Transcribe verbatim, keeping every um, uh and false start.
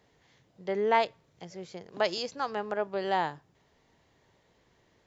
the light exhibition but it's not memorable lah